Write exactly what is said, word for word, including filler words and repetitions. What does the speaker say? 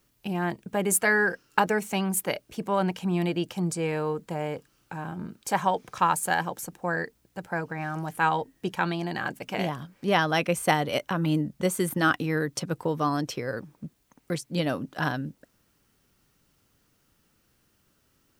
And but is there other things that people in the community can do that um, to help CASA, help support the program without becoming an advocate? Yeah, yeah. Like I said, it, I mean, this is not your typical volunteer, or you know, um,